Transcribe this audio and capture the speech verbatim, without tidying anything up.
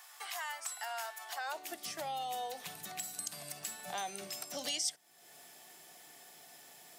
Has a Paw Patrol um, police